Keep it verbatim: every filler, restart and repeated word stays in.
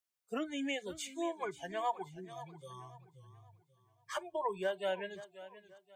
그런 의미에서 지금을 반영하고 있는 거 아닌가. 함부로 이야기하면